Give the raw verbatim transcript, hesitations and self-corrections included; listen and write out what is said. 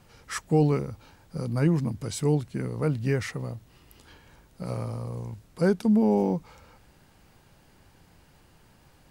школы на Южном поселке, Вальгешево. Поэтому